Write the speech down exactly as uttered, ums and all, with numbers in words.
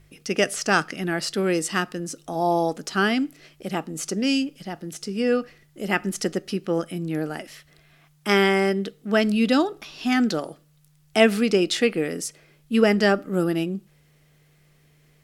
to get stuck in our stories happens all the time. It happens to me. It happens to you. It happens to the people in your life. And when you don't handle everyday triggers, you end up ruining